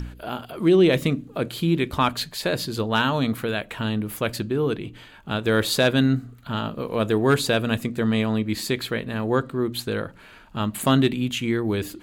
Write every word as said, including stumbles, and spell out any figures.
Uh, really, I think a key to clock success is allowing for that kind of flexibility. Uh, there are seven, uh, or there were seven, I think there may only be six right now, work groups that are um, funded each year with